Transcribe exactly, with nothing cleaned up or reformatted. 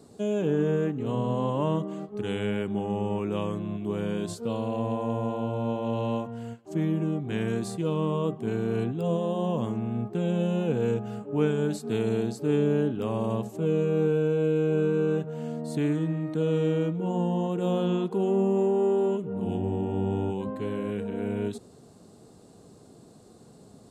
tremolando está, firme se adelante, huestes de la fe, sin temor alguno que es